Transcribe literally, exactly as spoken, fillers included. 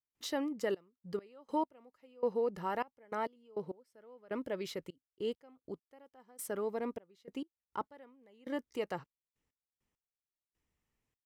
वृक्षं जलं द्वयोः प्रमुखयोः धाराप्रणालीयोः सरोवरं प्रविशति, एकम् उत्तरतः सरोवरं प्रविशति, अपरं नैऋत्यतः।